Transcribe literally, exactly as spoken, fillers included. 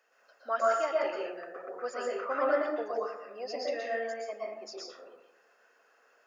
Marcia Taylor was a prominent author, music journalist, and historian.